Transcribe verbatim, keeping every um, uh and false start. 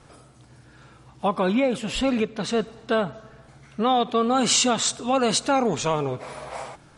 Aga Jeesus selgitas, et nad on asjast valesti aru saanud.